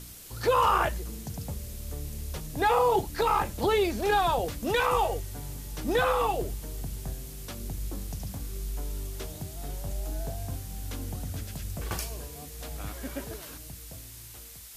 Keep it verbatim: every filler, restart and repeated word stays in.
God! No! God, please, no! No! No!